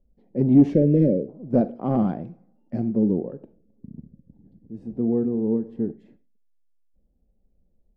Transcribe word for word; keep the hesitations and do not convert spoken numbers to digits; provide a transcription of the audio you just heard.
and you shall know that I am the Lord. This is the word of the Lord, church.